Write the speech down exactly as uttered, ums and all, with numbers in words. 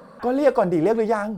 ก็เรียกก่อนดิเรียกหรือยัง